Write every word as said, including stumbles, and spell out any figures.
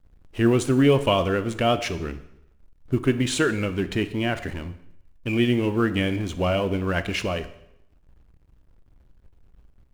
Here was the real father of his godchildren, who could be certain of their taking after him, and leading over again his wild and rakish life.